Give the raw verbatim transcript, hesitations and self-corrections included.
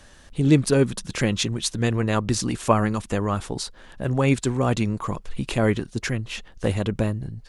He limped over to the trench in which the men were now busily firing off their rifles, and waved a riding crop he carried at the trench they had abandoned.